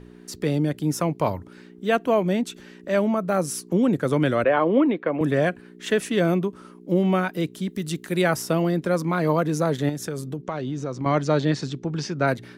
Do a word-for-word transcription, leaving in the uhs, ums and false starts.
C P M aqui em São Paulo. E atualmente é uma das únicas, ou melhor, é a única mulher chefiando uma equipe de criação entre as maiores agências do país, as maiores agências de publicidade.